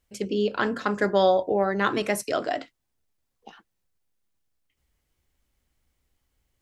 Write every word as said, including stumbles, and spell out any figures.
to be uncomfortable or not make us feel good.